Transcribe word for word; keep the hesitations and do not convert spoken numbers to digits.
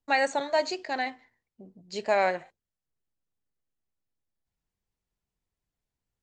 Mas é só não dar dica, né? Dica.